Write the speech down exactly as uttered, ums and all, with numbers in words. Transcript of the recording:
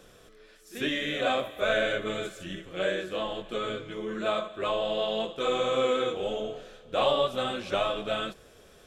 Si la fève s'y présente, nous la planterons dans un jardin.